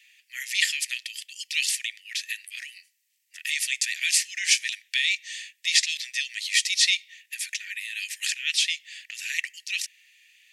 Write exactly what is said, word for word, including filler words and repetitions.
Maar wie gaf nou toch de opdracht voor die moord en waarom? Nou, een van die twee uitvoerders, Willem P., die sloot een deal met justitie en verklaarde in ruil voor gratie dat hij de opdracht...